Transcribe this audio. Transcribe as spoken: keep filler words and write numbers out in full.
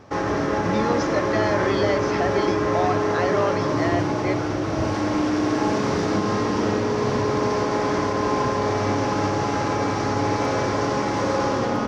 News satire relies heavily on irony and depth.